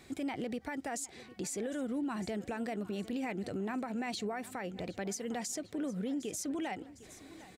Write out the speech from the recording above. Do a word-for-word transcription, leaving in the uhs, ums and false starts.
internet lebih pantas di seluruh rumah dan pelanggan mempunyai pilihan untuk menambah mesh Wi-Fi daripada serendah sepuluh ringgit sebulan.